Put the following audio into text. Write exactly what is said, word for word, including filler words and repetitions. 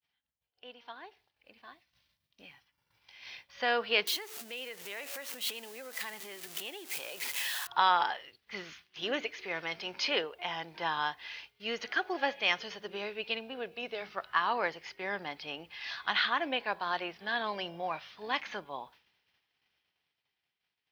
eighty-five? eighty-five? Yes. So he had just made his very first machine, and we were kind of his guinea pigs, because uh, he was experimenting too, and uh, used a couple of us dancers at the very beginning. We would be there for hours experimenting on how to make our bodies not only more flexible,